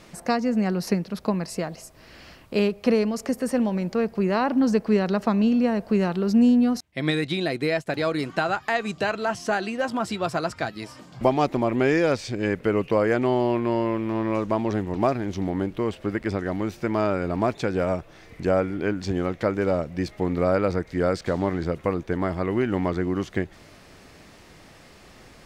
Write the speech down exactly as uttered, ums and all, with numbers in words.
las calles ni a los centros comerciales. Eh, creemos que este es el momento de cuidarnos, de cuidar la familia, de cuidar los niños. En Medellín la idea estaría orientada a evitar las salidas masivas a las calles. Vamos a tomar medidas, eh, pero todavía no, no, no, no las vamos a informar. En su momento, después de que salgamos de este tema de la marcha, ya, ya el, el señor alcalde la, dispondrá de las actividades que vamos a realizar para el tema de Halloween. Lo más seguro es que